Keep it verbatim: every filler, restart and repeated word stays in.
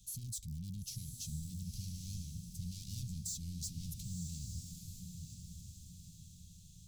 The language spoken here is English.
Ford's Community Church in Morgan, Colorado, for the Advent series Love Came Down.